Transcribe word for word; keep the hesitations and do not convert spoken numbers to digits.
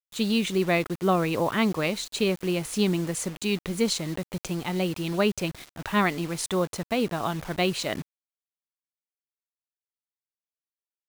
She usually rode with Laurie or Anguish, cheerfully assuming the subdued position befitting a lady-in-waiting, apparently restored to favour on probation.